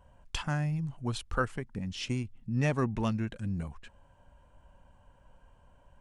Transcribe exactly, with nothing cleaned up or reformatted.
Time was perfect and she never blundered a note.